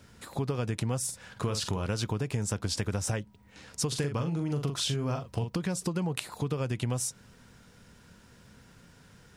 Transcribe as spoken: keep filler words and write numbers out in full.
聞くことができます。詳しくはラジコで検索してください。そして番組の特集はポッドキャストでも聞くことができます。